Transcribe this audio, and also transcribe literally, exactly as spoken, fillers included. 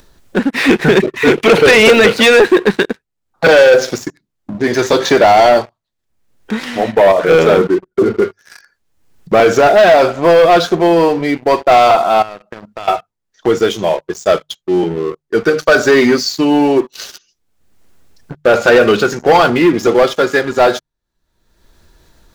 Proteína aqui, né? É, tipo assim, gente, é só tirar. Vambora, é. sabe? Mas é, vou, acho que eu vou me botar a tentar coisas novas, sabe? Tipo, eu tento fazer isso pra sair à noite. Assim, com amigos, eu gosto de fazer amizade